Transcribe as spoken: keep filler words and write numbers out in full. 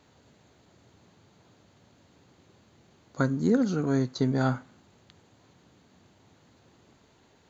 поддерживаю тебя